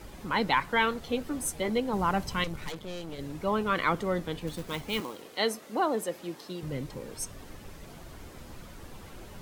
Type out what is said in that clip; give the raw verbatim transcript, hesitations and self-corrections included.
My background came from spending a lot of time hiking and going on outdoor adventures with my family, as well as a few key mentors.